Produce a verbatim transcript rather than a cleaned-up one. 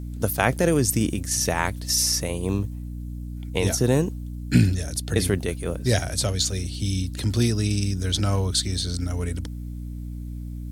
the fact that it was the exact same incident, yeah, yeah it's pretty. It's ridiculous. Yeah, it's obviously he completely. There's no excuses. Nobody to